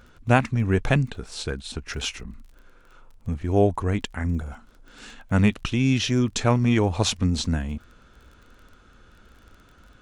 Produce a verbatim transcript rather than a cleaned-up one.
That me repenteth, said Sir Tristram, of your great anger. An it please you, tell me your husband's name.